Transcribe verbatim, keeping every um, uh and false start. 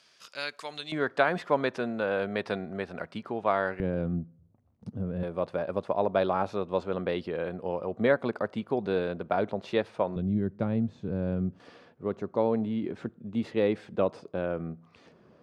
uh, kwam de New York Times kwam met een, uh, met een, met een artikel waar... Uh, Uh, wat, wij, wat we allebei lazen, dat was wel een beetje een opmerkelijk artikel. De, de buitenlandchef van de New York Times, um, Roger Cohen, die, die schreef dat um,